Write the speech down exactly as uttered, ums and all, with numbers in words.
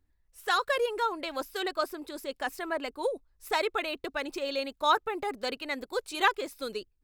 సౌకర్యంగా ఉండే వస్తువుల కోసం చూసే కస్టమర్లకు సరిపడేట్టు పని చేయలేని కార్పెంటర్ దొరికినందుకు చిరాకేస్తుంది.